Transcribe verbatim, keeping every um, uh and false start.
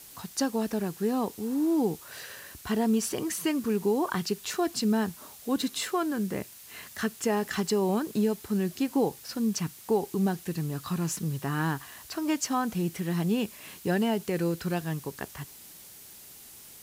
걷자고 하더라고요. 오, 바람이 쌩쌩 불고 아직 추웠지만 어제 추웠는데 각자 가져온 이어폰을 끼고 손잡고 음악 들으며 걸었습니다. 청계천 데이트를 하니 연애할 때로 돌아간 것 같았